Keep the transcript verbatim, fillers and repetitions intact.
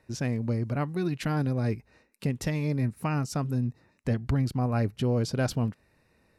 the same way, but I'm really trying to like contain and find something that brings my life joy. So that's what I'm